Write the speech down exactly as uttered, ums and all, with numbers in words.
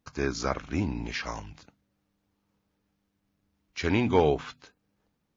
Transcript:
تخت زرین نشاند. چنین گفت